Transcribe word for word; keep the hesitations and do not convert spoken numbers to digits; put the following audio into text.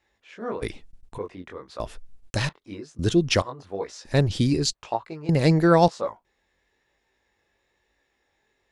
"Surely," quoth he to himself, "that is Little John's voice, and he is talking in anger also."